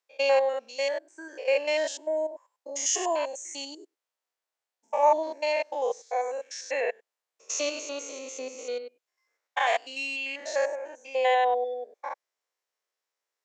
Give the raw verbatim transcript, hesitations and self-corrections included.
é o ambiente, é mesmo o show em si, ou o negócio, estás a perceber? Sim, sim, sim, sim, sim. Ah, e já faziam.